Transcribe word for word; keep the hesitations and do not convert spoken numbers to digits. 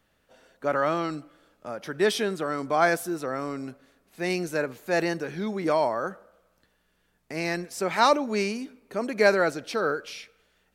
Got our own uh, traditions, our own biases, our own things that have fed into who we are. And so how do we come together as a church